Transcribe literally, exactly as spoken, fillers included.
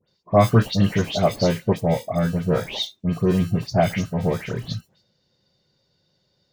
Crawford's interests outside football are diverse, including his passion for horse racing.